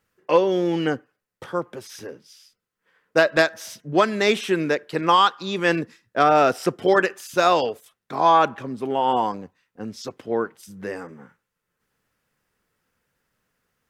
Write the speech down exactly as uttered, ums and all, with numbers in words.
own purposes. That, that's one nation that cannot even uh, support itself. God comes along and supports them.